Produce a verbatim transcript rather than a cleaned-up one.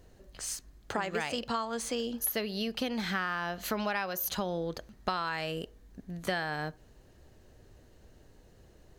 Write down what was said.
privacy right. policy. So you can have, from what I was told by the